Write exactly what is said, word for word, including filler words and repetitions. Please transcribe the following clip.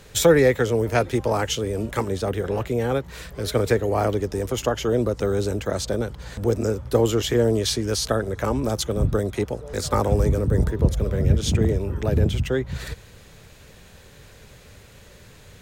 It's thirty acres, and we've had people actually and companies out here looking at it. It's going to take a while to get the infrastructure in, but there is interest in it. When the dozers here and you see this starting to come, that's going to bring people. It's not only going to bring people, it's going to bring industry and light industry.